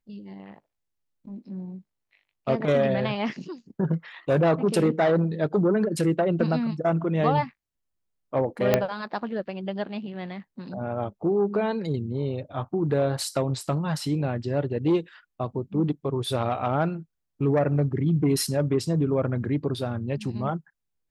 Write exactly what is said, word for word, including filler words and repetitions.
Iya. Mm-mm. Ya, tapi gimana Oke, ya? ya udah aku Oke. ceritain, aku boleh nggak ceritain tentang Mm-mm. kerjaanku nih Ain? Boleh, Oke, boleh banget. Aku juga pengen denger nih gimana. Mm-mm. eh, aku kan ini, aku udah setahun setengah sih ngajar. Jadi aku tuh di perusahaan luar negeri, base-nya, base-nya di luar negeri perusahaannya. Mm-mm. Cuman